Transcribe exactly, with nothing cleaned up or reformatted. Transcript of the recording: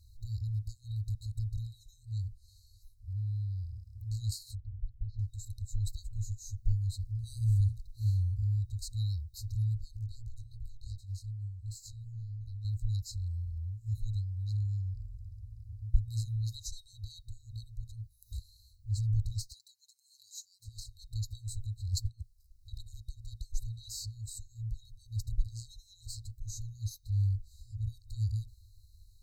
Есть предположение, что ключевую ставку еще чуть-чуть повысят, но, как сказал, центральный банк будет наблюдать, если мы ввести уровень инфляции выходим за прогнозируемое значение, да, то ударим будем, если будет расти, то будем увеличивать, если нет, то останемся как есть. Это говорит только о том, что у нас все более-менее стабилизировалось, и текущий рост рынка